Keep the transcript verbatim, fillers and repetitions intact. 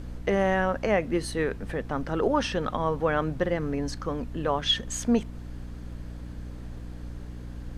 eh, ägdes ju för ett antal år sedan av våran brännvinskung Lars Smith.